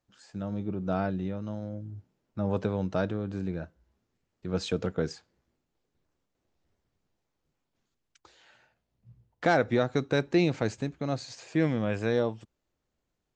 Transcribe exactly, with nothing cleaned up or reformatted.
Se não me grudar ali, eu não, não vou ter vontade, eu vou desligar. E vou assistir outra coisa. Cara, pior que eu até tenho, faz tempo que eu não assisto filme, mas aí eu